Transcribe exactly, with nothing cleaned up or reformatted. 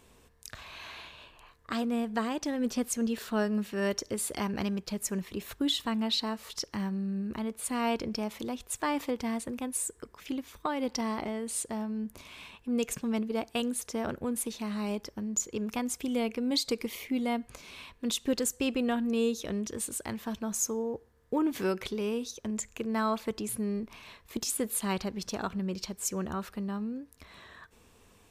Eine weitere Meditation, die folgen wird, ist ähm, eine Meditation für die Frühschwangerschaft. Ähm, eine Zeit, in der vielleicht Zweifel da sind, ganz viele Freude da ist, ähm, im nächsten Moment wieder Ängste und Unsicherheit und eben ganz viele gemischte Gefühle. Man spürt das Baby noch nicht und es ist einfach noch so unwirklich. Und genau für diesen, für diese Zeit habe ich dir auch eine Meditation aufgenommen.